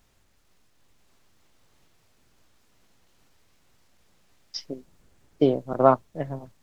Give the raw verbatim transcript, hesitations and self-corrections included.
Sí, sí, es verdad, es verdad.